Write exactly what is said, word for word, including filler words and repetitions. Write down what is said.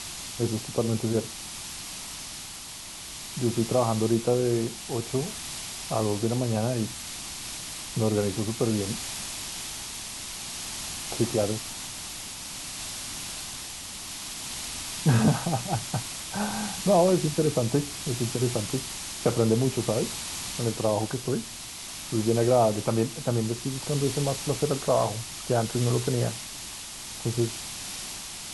Eso es totalmente cierto. Yo estoy trabajando ahorita de ocho a dos de la mañana y me organizo súper bien. Sí, claro. No, es interesante, es interesante. Se aprende mucho, ¿sabes? En el trabajo que estoy. Es bien agradable. También, también le estoy buscando ese más placer al trabajo, que antes no lo tenía. Entonces,